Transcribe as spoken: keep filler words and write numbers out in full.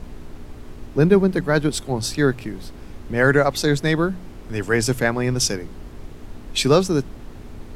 Linda went to graduate school in Syracuse, married her upstairs neighbor, and they've raised a family in the city. She loves the